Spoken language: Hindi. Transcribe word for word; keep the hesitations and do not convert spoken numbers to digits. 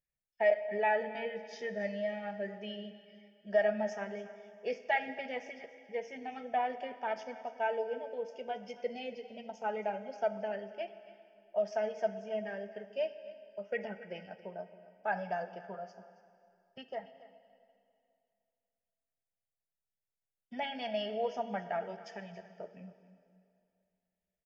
ह- लाल मिर्च, धनिया, हल्दी, गरम मसाले। इस टाइम पे जैसे जैसे नमक डाल के पांच मिनट पका लोगे ना, तो उसके बाद जितने जितने मसाले डालने हो सब डाल के और सारी सब्जियां डाल करके और फिर ढक देना, थोड़ा पानी डाल के थोड़ा सा। ठीक है। नहीं नहीं नहीं, वो सब मत डालो, अच्छा नहीं लगता तुम्हें।